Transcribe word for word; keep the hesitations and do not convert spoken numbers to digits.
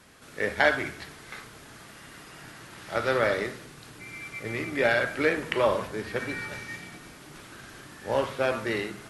a habit. Otherwise, in India, a plain cloth is sufficient. Most of the